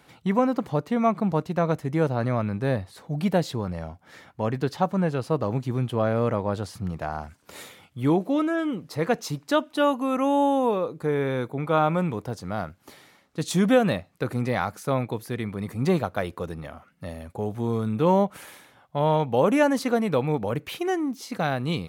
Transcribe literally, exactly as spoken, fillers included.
이번에도 버틸 만큼 버티다가 드디어 다녀왔는데 속이 다 시원해요. 머리도 차분해져서 너무 기분 좋아요 라고 하셨습니다. 요거는 제가 직접적으로 그 공감은 못하지만 제 주변에 또 굉장히 악성 곱슬인 분이 굉장히 가까이 있거든요. 네, 그분도 어, 머리 하는 시간이 너무 머리 피는 시간이